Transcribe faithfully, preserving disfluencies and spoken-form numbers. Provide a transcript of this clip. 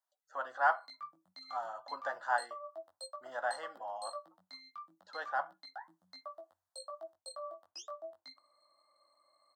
สวัสดีครับคุณแต่งไทยมีอะไรให้หมอช่วยครับ